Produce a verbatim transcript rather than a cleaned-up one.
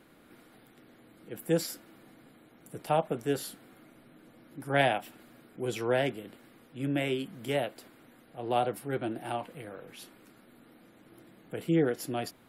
If this, the top of this graph was ragged, you may get a lot of ribbon out errors. But here it's nice.